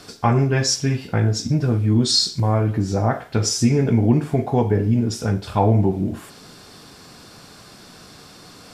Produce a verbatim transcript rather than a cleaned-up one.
anlässlich eines Interviews mal gesagt, das Singen im Rundfunkchor Berlin ist ein Traumberuf.